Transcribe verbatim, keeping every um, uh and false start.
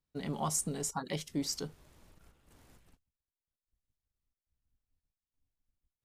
Im Osten ist halt echt Wüste.